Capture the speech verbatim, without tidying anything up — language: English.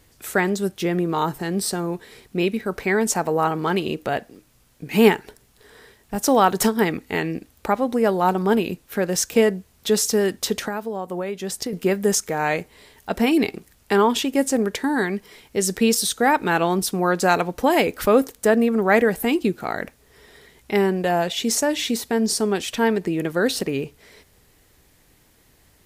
friends with Jimmy Mothin, so maybe her parents have a lot of money, but man, that's a lot of time and probably a lot of money for this kid just to, to travel all the way just to give this guy a painting. And all she gets in return is a piece of scrap metal and some words out of a play. Kvothe doesn't even write her a thank you card. And uh, she says she spends so much time at the university.